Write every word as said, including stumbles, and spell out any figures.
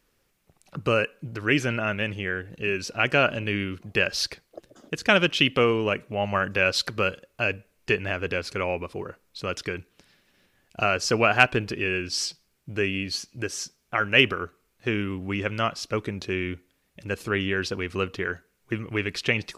But the reason I'm in here is I got a new desk. It's kind of a cheapo, like Walmart desk, but I didn't have a desk at all before, so that's good. Uh, so what happened is these this our neighbor, who we have not spoken to in the three years that we've lived here. We've we've exchanged